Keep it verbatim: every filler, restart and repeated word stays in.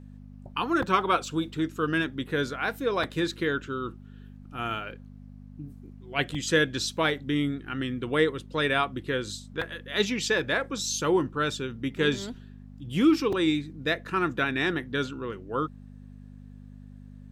I want to talk about Sweet Tooth for a minute because I feel like his character, uh, like you said, despite being, I mean, the way it was played out, because that, as you said, that was so impressive because mm-hmm. usually that kind of dynamic doesn't really work.